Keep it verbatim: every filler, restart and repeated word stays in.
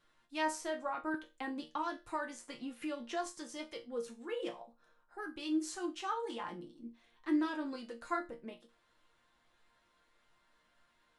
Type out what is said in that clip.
Yes, said Robert, and the odd part is that you feel just as if it was real. Her being so jolly, I mean. And not only the carpet making.